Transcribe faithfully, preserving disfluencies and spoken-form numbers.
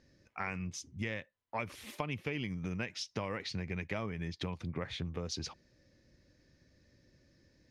And yet, I've a funny feeling that the next direction they're going to go in is Jonathan Gresham versus